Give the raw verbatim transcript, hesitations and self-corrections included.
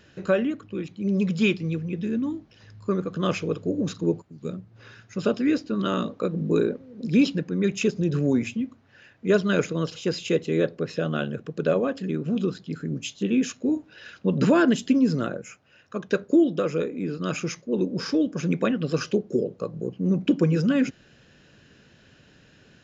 коллег, то есть нигде это не внедрено, кроме как нашего такого узкого круга, что, соответственно, как бы есть, например, честный двоечник. Я знаю, что у нас сейчас в чате ряд профессиональных преподавателей, вузовских и учителей школ. Вот два, значит, ты не знаешь. Как-то Кол даже из нашей школы ушел, потому что непонятно, за что Кол. Как бы. Ну, тупо не знаешь.